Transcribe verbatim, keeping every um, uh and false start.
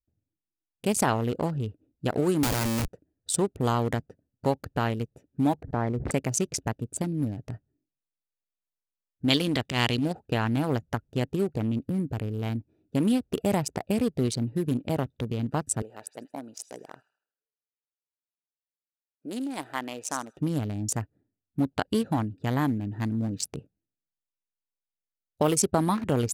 Kesä oli ohi ja uimarannat, suplaudat, koktailit, moktailit sekä sixpackit sen myötä. Melinda kääri muhkeaa neuletakkia tiukemmin ympärilleen ja mietti erästä erityisen hyvin erottuvien vatsalihasten omistajaa. Nimeä hän ei saanut mieleensä, mutta ihon ja lämmön hän muisti. Olisipa mahdollista